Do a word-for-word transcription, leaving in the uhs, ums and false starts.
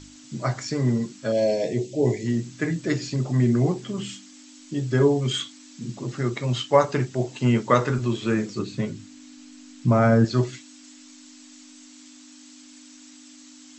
Assim, é, eu corri trinta e cinco minutos e deu uns, foi o que, uns quatro e pouquinho, quatro e duzentos, assim. Mas eu